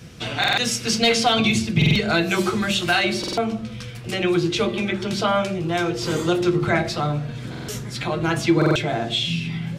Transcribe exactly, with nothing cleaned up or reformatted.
Uh, this, this next song used to be a no commercial value song, and then it was a choking victim song, and now it's a leftover crack song. It's called Nazi White Trash.